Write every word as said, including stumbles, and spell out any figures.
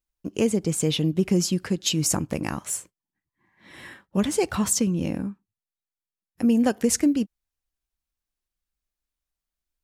is a decision because you could choose something else. What is it costing you? I mean, look, this can be